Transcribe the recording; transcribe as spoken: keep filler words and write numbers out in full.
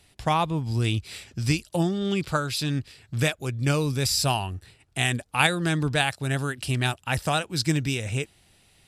probably the only person that would know this song. And I remember back whenever it came out, I thought it was going to be a hit